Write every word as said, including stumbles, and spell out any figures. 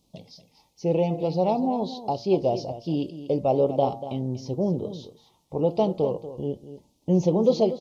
Si reemplazáramos a ciegas aquí, el valor da en segundos. Por lo tanto, en segundos el